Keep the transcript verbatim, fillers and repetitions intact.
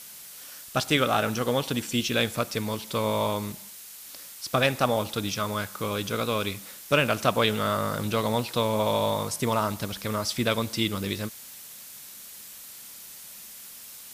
particolare, è un gioco molto difficile, infatti è molto spaventa molto, diciamo, ecco, i giocatori, però in realtà poi è, una, è un gioco molto stimolante perché è una sfida continua, devi sempre